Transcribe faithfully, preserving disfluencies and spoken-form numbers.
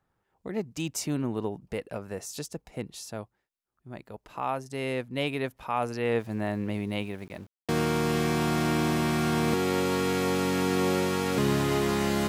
We're going to detune a little bit of this, just a pinch. So we might go positive, negative, positive, and then maybe negative again.